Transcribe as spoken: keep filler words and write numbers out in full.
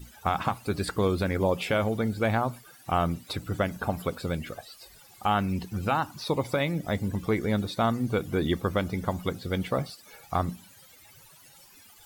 uh, have to disclose any large shareholdings they have um, to prevent conflicts of interest. And that sort of thing, I can completely understand that, that you're preventing conflicts of interest. Um,